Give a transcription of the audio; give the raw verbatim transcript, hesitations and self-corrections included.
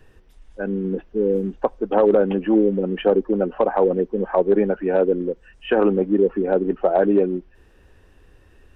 أن نستقطب هؤلاء النجوم وأن يشاركون الفرحة وأن يكونوا حاضرين في هذا الشهر المجيد وفي هذه الفعالية